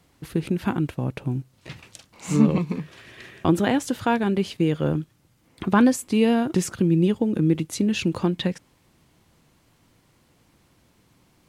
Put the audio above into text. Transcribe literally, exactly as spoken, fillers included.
beruflichen Verantwortung. So. Unsere erste Frage an dich wäre, wann ist dir Diskriminierung im medizinischen Kontext